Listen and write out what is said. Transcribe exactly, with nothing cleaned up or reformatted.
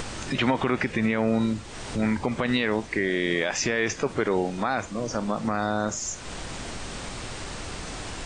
yo me acuerdo que tenía un, un compañero que hacía esto, pero más, ¿no? O sea, más...